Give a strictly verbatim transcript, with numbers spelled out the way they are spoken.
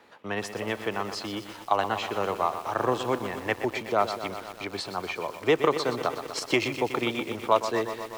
Ministryně financí Alena Schillerová rozhodně nepočítá s tím, že by se navyšoval. dvě procenta stěží pokryjí inflaci